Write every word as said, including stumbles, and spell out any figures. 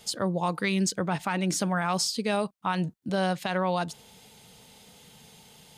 or Walgreens or by finding somewhere else to go on the federal website.